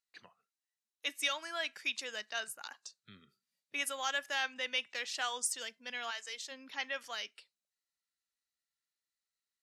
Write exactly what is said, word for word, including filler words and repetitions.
Come on. It's the only, like, creature that does that. Mm. Because a lot of them, they make their shells through, like, mineralization, kind of like...